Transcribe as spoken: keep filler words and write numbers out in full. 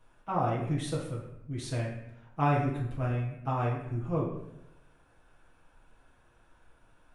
I who suffer, we say, I who complain, I who hope.